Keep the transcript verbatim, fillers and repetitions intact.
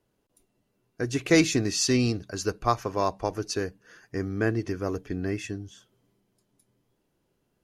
Education is seen as the path out of poverty in many developing nations.